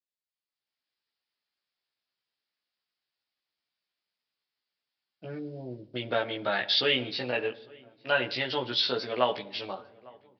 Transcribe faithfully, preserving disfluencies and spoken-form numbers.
嗯，明白明白。所以你现在的那你今天中午就吃了这个烙饼是吗？